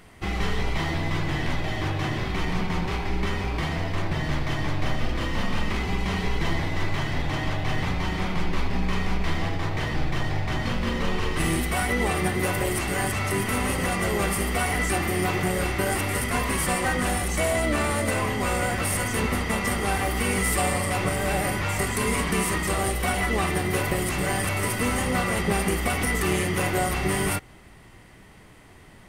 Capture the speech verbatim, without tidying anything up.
This feeling of like ninety fucking see in the darkness.